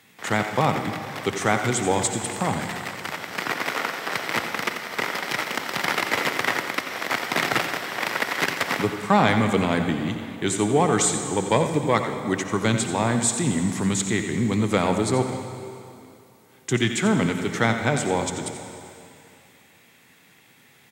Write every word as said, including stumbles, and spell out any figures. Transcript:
Trap body, the trap has lost its prime. The prime of an I B is the water seal above the bucket which prevents live steam from escaping when the valve is open. To determine if the trap has lost its